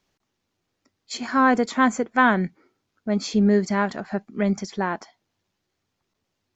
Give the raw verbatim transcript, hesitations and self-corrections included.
She hired a transit van when she moved out of her rented flat.